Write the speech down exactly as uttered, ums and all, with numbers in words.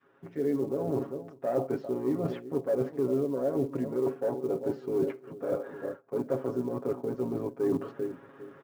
querendo ou não, tá a pessoa aí, mas tipo, parece que às vezes não é o primeiro foco da pessoa, tipo, tá, pode estar fazendo outra coisa ao mesmo tempo.